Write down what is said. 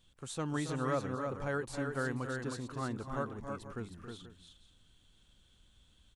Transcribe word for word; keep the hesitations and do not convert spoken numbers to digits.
For some reason or other, the pirates seemed very much disinclined to part with these prisoners.